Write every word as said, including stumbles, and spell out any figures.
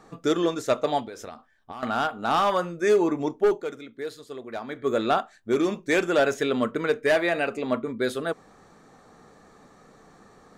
தெருவில் வந்து சத்தமாக பேசுகிறான். ஆனால் நான் வந்து ஒரு முற்போக்கு கருத்தில் பேச சொல்லக்கூடிய அமைப்புகள்லாம் வெறும் தேர்தல் அரசியலில் மட்டுமே இல்லை, தேவையான இடத்துல மட்டும் பேசணும்.